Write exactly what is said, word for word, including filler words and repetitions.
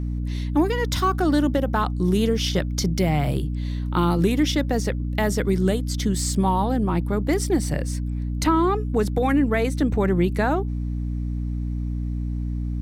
And we're going to talk a little bit about leadership today, uh, leadership as it, as it relates to small and micro businesses. Tom was born and raised in Puerto Rico.